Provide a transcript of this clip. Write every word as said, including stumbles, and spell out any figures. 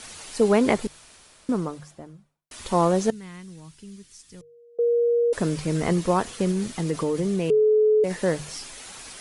So when at length came amongst them, tall as a man walking with still, welcomed him and brought him and the golden maid to their hearths.